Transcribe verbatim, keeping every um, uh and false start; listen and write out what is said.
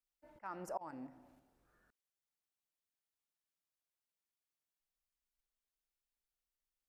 comes on.